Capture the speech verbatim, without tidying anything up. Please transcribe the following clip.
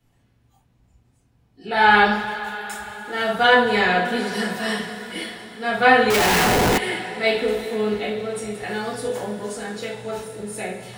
La Lavania, Navalia microphone. I bought it and I want to unbox and check what's inside.